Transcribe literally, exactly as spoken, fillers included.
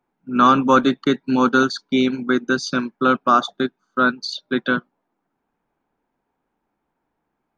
Non-body kit models came with the simpler plastic front splitter.